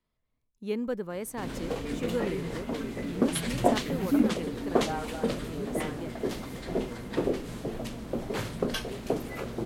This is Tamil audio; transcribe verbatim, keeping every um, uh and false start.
எண்பது வயசாச்சு, சுகர் இருக்கு, இன்னும் ஸ்வீட் சாப்பிட்டு உடம்ப கெடுத்துக்கிறதா? என்ன செய்ய?